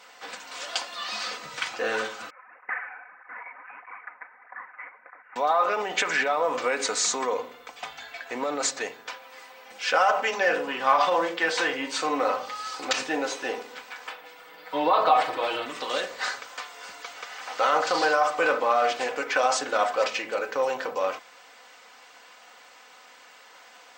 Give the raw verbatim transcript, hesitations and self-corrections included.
Վաղը մինչև ժամը վեցը սուրո, հիմա նստի, շատ մի ներվի, հախորի կեսը հիցունը, նստի նստի։ Ով է կարգը բաժանում տղե։ Տանքը մեր աղբերը բաժնի, հետո չասի լավ կարգ չի կարի, թող ինքը բաժ։